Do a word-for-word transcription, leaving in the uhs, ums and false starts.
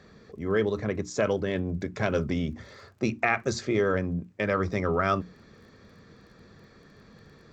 You were able to kind of get settled in to kind of the the atmosphere and, and everything around.